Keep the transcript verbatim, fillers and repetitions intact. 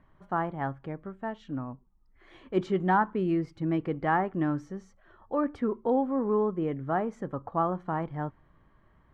qualified healthcare professional. It should not be used to make a diagnosis or to overrule the advice of a qualified health